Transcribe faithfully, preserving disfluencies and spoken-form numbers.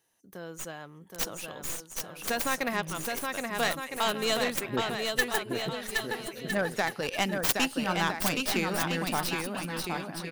those um those socials. socials. So that's not going to happen. On that's not going to happen. But on the others, on the others, on the others. No, exactly. And no, exactly. Speaking on that point too, and we were talking.